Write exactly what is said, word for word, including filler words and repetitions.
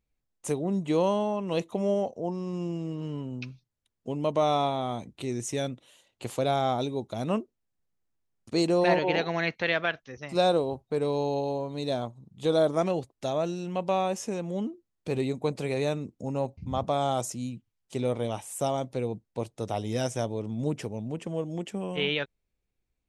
Según yo, no es como un, un mapa que decían que fuera algo canon, Claro, que era pero como una historia aparte, sí. claro, pero mira, yo la verdad me gustaba el mapa ese de Moon, pero yo encuentro que habían unos mapas así que lo rebasaban, pero por totalidad, o sea, por mucho, por mucho, por mucho. Sí, yo